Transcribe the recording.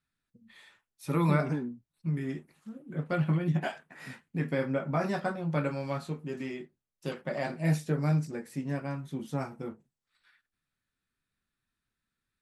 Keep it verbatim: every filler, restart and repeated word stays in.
Seru nggak di apa namanya di Pemda banyak kan yang pada mau masuk jadi C P N S, cuman seleksinya kan susah tuh.